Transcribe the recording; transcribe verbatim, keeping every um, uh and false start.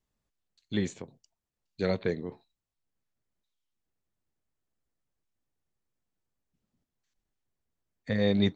Listo, ya la tengo. Eh, ni